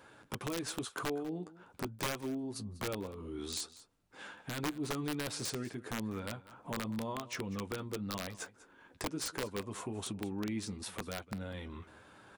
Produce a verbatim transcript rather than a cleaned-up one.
The place was called the Devil's Bellows, and it was only necessary to come there on a March or November night to discover the forcible reasons for that name.